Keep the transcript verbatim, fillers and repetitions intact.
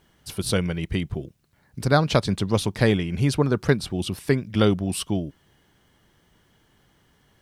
for so many people. And today I'm chatting to Russell Cayley, and he's one of the principals of Think Global School.